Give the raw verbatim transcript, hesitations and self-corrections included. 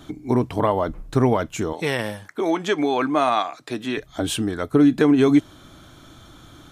으로 돌아와 들어왔죠. 예. 그 언제 뭐 얼마 되지 않습니다. 그렇기 때문에 여기